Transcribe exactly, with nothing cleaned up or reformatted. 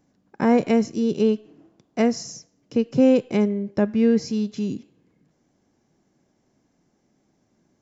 I S E A S K K and W C G